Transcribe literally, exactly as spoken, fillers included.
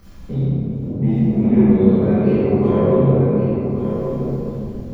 み見ることとか結構変わることが結構変わることが